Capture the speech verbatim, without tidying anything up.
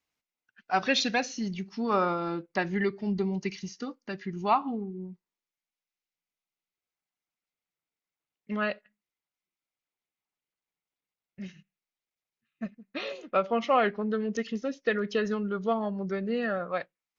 Après, je sais pas si du coup, euh, t'as vu le Comte de Monte Cristo, t'as pu le voir ou... Ouais. Bah franchement, le Comte de Monte Cristo, si t'as l'occasion de le voir à un moment donné, euh, ouais.